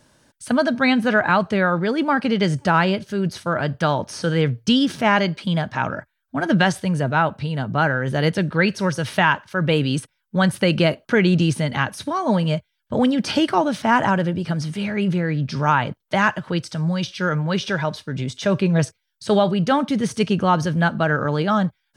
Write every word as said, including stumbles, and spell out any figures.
Some of the brands that are out there are really marketed as diet foods for adults. So they're defatted peanut powder. One of the best things about peanut butter is that it's a great source of fat for babies once they get pretty decent at swallowing it. But when you take all the fat out of it, it becomes very, very dry. That equates to moisture, and moisture helps reduce choking risk. So while we don't do the sticky globs of nut butter early on,